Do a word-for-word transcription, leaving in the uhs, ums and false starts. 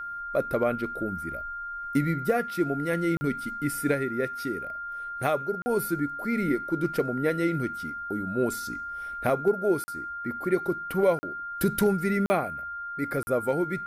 batabanje kumvira. Ibi byaciye mu myanya y'intoki Isiraheli ya kera ntabwo rwose bikwiriye kuduca mu myanya y'intoki uyu munsi. Ntabwo rwose bikwiriye ko tubaho tutumvira Imana bikazavaho bite